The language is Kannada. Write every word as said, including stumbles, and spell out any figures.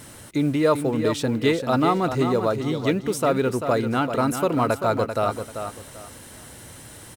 ಇಂಡಿಯಾ ಫೌಂಡೇಶನ್ಗೆ ಅನಾಮಧೇಯವಾಗಿ ಎಂಟು ಸಾವಿರ ರೂಪಾಯಿನ ಟ್ರಾನ್ಸ್ಫರ್ ಮಾಡಕ್ಕಾಗತ್ತಾ?